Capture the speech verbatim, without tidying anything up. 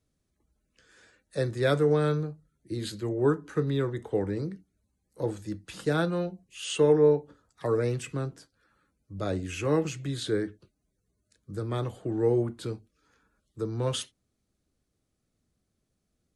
And the other one is the world premiere recording of the piano solo arrangement by Georges Bizet, the man who wrote the most